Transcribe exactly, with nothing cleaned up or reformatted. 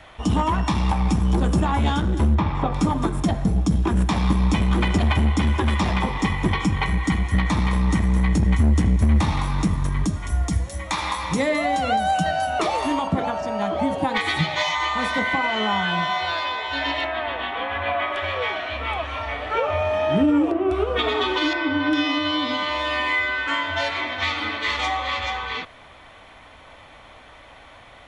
Heart to Zion, so come and step, and step, and step, and step. Yes, Zimmer production that give thanks as the fire line.